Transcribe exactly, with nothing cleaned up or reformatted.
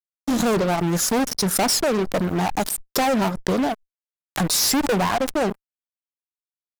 een reden waarom je voelt dat je vast wil, je komt bij mij echt keihard binnen. En super waardevol.